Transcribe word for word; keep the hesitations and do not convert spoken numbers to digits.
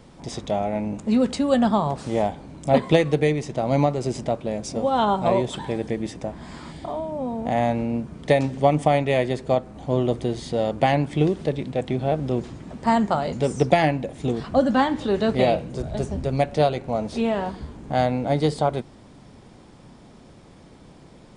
the sitar. And you were two and a half? Yeah. I played the baby sitar. My mother's a sitar player, so wow. I used to play the baby sitar. Oh. And then one fine day I just got hold of this uh, band flute that you, that you have, the panpipes. The, the band flute. Oh, the band flute, okay. Yeah, the, the, the metallic ones. Yeah. And I just started